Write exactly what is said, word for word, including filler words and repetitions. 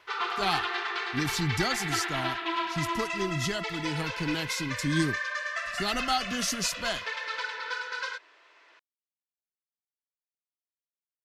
stop. And if she doesn't stop, she's putting in jeopardy her connection to you. It's not about disrespect.